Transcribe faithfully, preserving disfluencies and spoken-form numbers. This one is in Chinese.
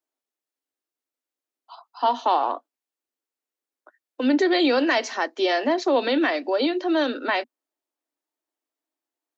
好好。我们这边有奶茶店，但是我没买过，因为他们买